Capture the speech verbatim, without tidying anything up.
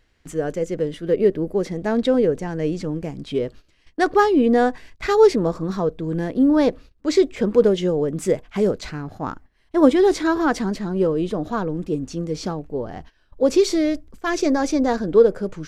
只要在这本书的阅读过程当中有这样的一种感觉。那关于呢，它为什么很好读呢？因为不是全部都只有文字，还有插画。哎，我觉得插画常常有一种画龙点睛的效果。哎，我其实发现到现在很多的科普